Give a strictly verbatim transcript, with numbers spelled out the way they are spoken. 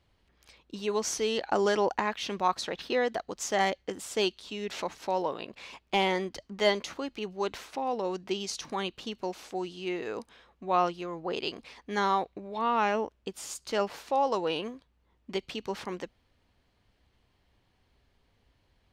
you will see a little action box right here that would say, say queued for following. And then Tweepy would follow these twenty people for you while you're waiting. Now, while it's still following the people from the